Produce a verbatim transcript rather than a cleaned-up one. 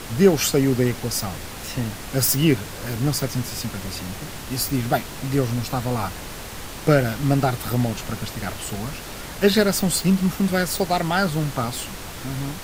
Deus saiu da equação. Sim. A seguir a mil setecentos e cinquenta e cinco, e se diz, bem, Deus não estava lá para mandar terremotos para castigar pessoas, a geração seguinte, no fundo, vai só dar mais um passo uhum.